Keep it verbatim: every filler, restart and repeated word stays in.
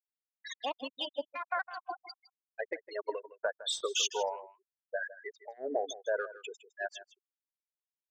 I think the envelope effect is so strong that it's almost better to just answer.